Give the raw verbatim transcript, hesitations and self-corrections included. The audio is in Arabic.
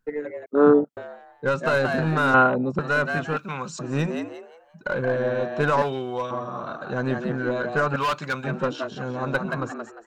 آه. يا اسطى فيلم الناظر ده فيه شوية ممثلين آه، طلعوا آه، يعني في ال- طلعوا دلوقتي جامدين فشخ، يعني عندك أحمد